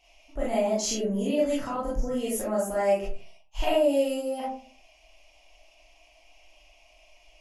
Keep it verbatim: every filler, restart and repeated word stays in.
And she immediately called the police and was like, hey,